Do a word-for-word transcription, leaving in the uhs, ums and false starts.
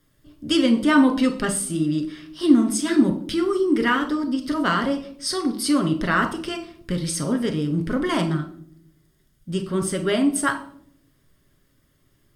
Diventiamo più passivi e non siamo più in grado di trovare soluzioni pratiche per risolvere un problema. Di conseguenza